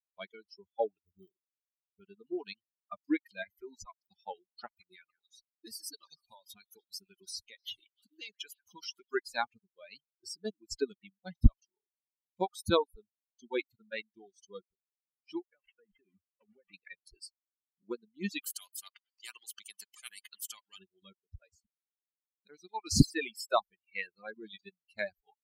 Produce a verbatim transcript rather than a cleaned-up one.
by going through a hole in the wall. But in the morning, a bricklayer fills up the hole, trapping the animals. This is another part I thought was a little sketchy. Couldn't they have just pushed the bricks out of the way? The cement would still have been wet after all. Fox tells them to wait for the main doors to open. Shortly after they do, a wedding enters. When the music starts up, the animals begin to panic and start running all over the place. There is a lot of silly stuff in here that I really didn't care for.